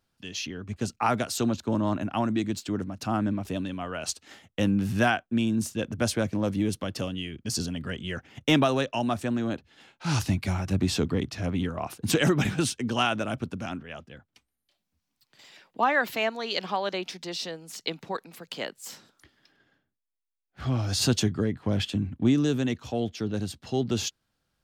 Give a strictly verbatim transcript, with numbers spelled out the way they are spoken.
this year because I've got so much going on and I want to be a good steward of my time and my family and my rest. And that means that the best way I can love you is by telling you this isn't a great year. And by the way, all my family went, oh, thank God, that'd be so great to have a year off. And so everybody was glad that I put the boundary out there. Why are family and holiday traditions important for kids? Oh, that's such a great question. We live in a culture that has pulled the